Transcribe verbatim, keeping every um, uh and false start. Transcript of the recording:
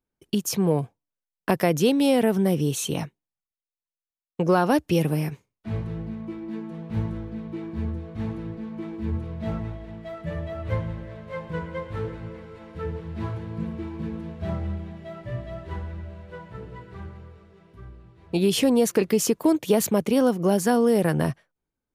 и тьму. Академия равновесия. Глава первая. Еще несколько секунд я смотрела в глаза Лерона,